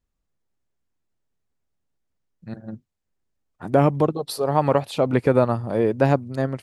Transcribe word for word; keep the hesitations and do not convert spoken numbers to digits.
مم. دهب برضه بصراحة ما روحتش قبل كده. انا إيه، دهب نعمل